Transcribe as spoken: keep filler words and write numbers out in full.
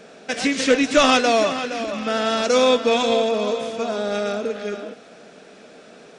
یتیم شدی تا حالا مرا با فرق